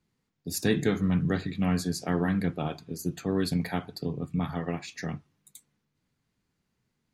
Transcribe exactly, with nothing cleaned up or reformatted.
The state government recognizes Aurangabad as the tourism capital of Maharashtra.